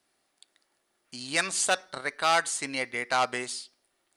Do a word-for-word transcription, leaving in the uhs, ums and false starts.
insert records in a database,